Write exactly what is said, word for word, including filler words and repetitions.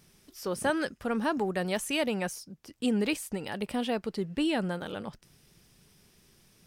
Så sen på de här borden, jag ser inga inristningar. Det kanske är på typ benen eller något.